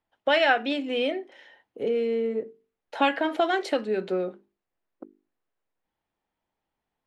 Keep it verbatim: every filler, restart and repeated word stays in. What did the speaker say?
Bayağı bildiğin, eee, Tarkan falan çalıyordu.